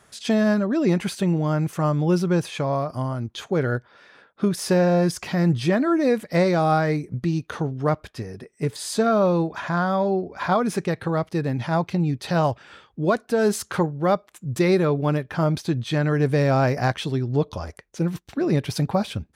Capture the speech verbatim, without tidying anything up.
question, a really interesting one from Elizabeth Shaw on Twitter, who says, can generative A I be corrupted? If so, how, how does it get corrupted and how can you tell? What does corrupt data when it comes to generative A I actually look like? It's a really interesting question.